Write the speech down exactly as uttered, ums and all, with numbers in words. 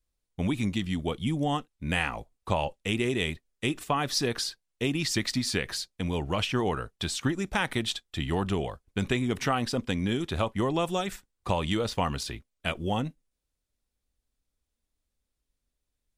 when we can give you what you want now. Call eight eight eight, eight five six, eight zero six six and we'll rush your order, discreetly packaged, to your door. Been thinking of trying something new to help your love life? Call U S Pharmacy at one